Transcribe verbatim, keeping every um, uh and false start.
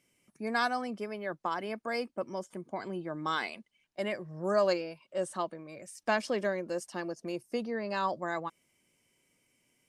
you're not only giving your body a break, but most importantly, your mind. And it really is helping me, especially during this time with me figuring out where I want